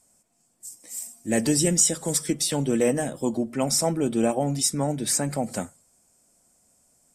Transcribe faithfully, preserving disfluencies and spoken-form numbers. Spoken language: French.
La deuxième circonscription de l'Aisne regroupe l'ensemble de l'arrondissement de Saint-Quentin.